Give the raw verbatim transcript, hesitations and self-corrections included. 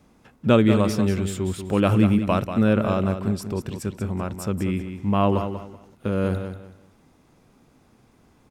Dali vyhlásenie, že sú spoľahlivý partner a nakoniec toho tridsiateho marca by mal... E,